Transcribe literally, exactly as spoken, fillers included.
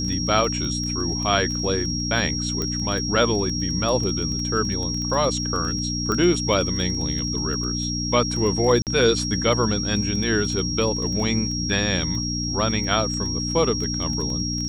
debouches through high clay banks which might readily be melted in the turbulent cross-currents produced by the mingling of the rivers. But to avoid this, the government engineers have built a wing dam running out from the foot of the Cumberland